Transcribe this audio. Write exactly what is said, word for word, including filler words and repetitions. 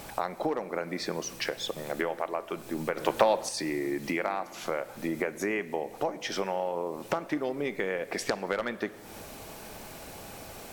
ha ancora un grandissimo successo. Abbiamo parlato di Umberto Tozzi, di Raff, di Gazebo, poi ci sono tanti nomi che, che stiamo veramente